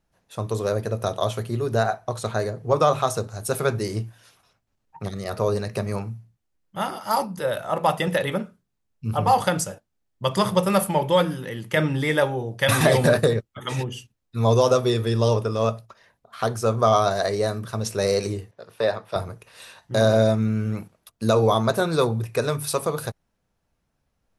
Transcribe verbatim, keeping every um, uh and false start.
شنطة صغيرة كده بتاعت عشرة كيلو، ده أقصى حاجة. وبرضه على حسب هتسافر قد إيه، يعني هتقعد هناك كام يوم. آه، اقعد اربع ايام تقريبا، اربعه مهم. وخمسه. بتلخبط انا في موضوع ال- الكام ليله وكام يوم ده، أيوه. ما بفهموش. الموضوع ده بي- بيلخبط، اللي هو حجز أربع أيام بخمس ليالي، فاهم فاهمك. مم. أم، لو عامة لو بتتكلم في سفر